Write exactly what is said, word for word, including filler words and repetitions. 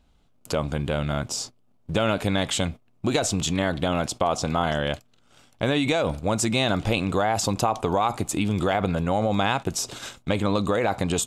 Dunkin' Donuts. Donut Connection. We got some generic donut spots in my area. And there you go. Once again, I'm painting grass on top of the rock. It's even grabbing the normal map. It's making it look great. I can just